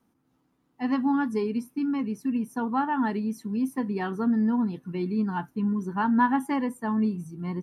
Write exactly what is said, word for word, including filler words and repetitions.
Adabu azzayri s timmad-is ur yessaweḍ ara ar yiswi-s ad yerẓ amennuɣ n yiqbayliyen ɣef timmuzɣa, ma ɣas ar ass-a ur yegzim ara